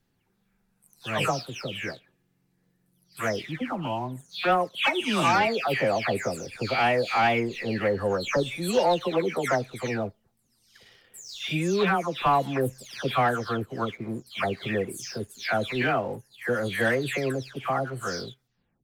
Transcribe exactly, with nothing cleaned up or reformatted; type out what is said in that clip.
right. about the subject. Right. You think I'm wrong? Well, I, okay, I'll fight on this because I, I enjoy her work. But do you also, let me go back to something else. Do you have a problem with photographers working by committee? Because as we know, there are very famous photographers